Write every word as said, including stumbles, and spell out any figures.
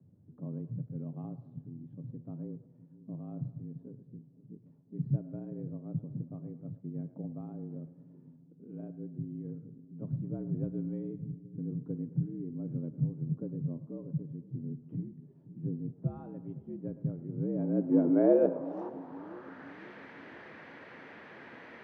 quand il s'appelle Horace, ils sont séparés. Horace, les Sabins et les Horaces sont séparés parce qu'il y a un combat. L'un me dit euh, Dorcival vous a nommé, je ne vous connais plus, et moi je réponds je vous connais encore, et c'est ce qui me tue. Je n'ai pas l'habitude d'interviewer Alain Duhamel.